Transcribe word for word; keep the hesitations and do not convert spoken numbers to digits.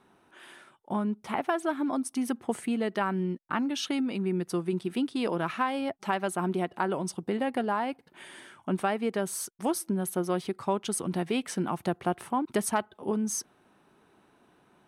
Und teilweise haben uns diese Profile dann angeschrieben, irgendwie mit so Winky Winky oder Hi. Teilweise haben die halt alle unsere Bilder geliked. Und weil wir das wussten, dass da solche Coaches unterwegs sind auf der Plattform, das hat uns